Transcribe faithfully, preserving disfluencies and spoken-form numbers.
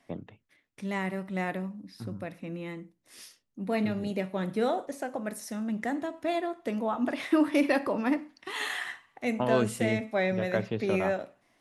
gente. Claro, claro, Ujú. súper genial. Sí, Bueno, sí. mire, Juan, yo esa conversación me encanta, pero tengo hambre, voy a ir a comer. Uy, sí, Entonces, pues ya me casi es hora. despido.